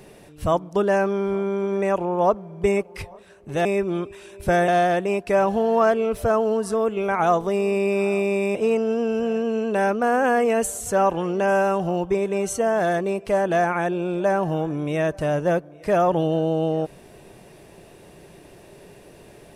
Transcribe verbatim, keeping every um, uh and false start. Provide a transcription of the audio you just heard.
فضلا من ربك فذلك هو الفوز العظيم إنما يسرناه بلسانك لعلهم يتذكرون